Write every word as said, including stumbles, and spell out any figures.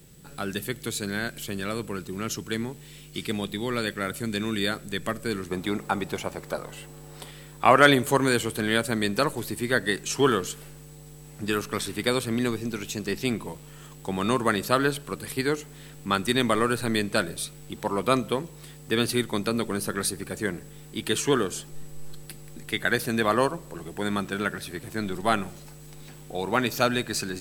al defecto señalado por el Tribunal Supremo y que motivó la declaración de nulidad de parte de los veintiún ámbitos afectados. Ahora el informe de sostenibilidad ambiental justifica que suelos de los clasificados en mil novecientos ochenta y cinco como no urbanizables, protegidos, mantienen valores ambientales y, por lo tanto, deben seguir contando con esta clasificación, y que suelos que carecen de valor, por lo que pueden mantener la clasificación de urbano o urbanizable, que se les